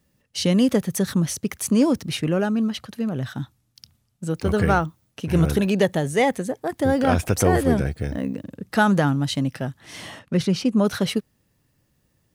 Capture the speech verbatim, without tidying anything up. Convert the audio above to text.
שנית, אתה צריך מספיק צניעות בשביל לא להאמין מה שכותבים עליך. זה אותו דבר. כי גם מתחיל להגיד, אתה זה, אתה זה, אתה רגע, אז אתה תעוף מדי, כן. calm down, מה שנקרא. ושלישית, מאוד חשוב,